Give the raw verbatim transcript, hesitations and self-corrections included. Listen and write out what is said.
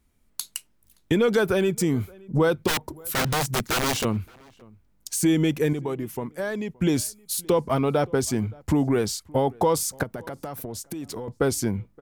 You no get anything where talk for this declaration say make anybody from any place stop another person progress or cause katakata for state or person